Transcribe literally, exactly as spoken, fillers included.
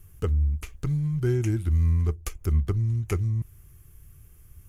Bum, bum, bum, bum, bum, bum, bum.